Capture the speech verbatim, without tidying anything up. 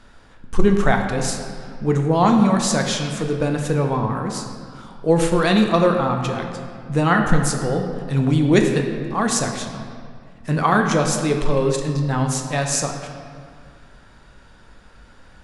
Put in practice, would wrong your section for the benefit of ours, or for any other object, then our principle, and we with it, are sectional, and are justly opposed and denounced as such.